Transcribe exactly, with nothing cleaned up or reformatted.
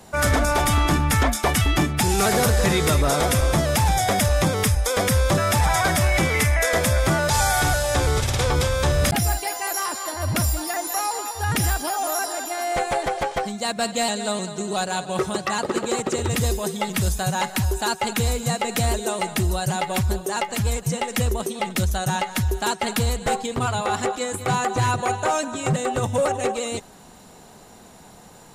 नजर फेरी बाबा जब गेलो दुआरा बहुत रात गे चल गे वही दोसरा साथ गे जब गेलो दुआरा बहुत रात गे चल गे वही दोसरा साथ गे देखी मरवा के साजा बटो गिरलो हो गे।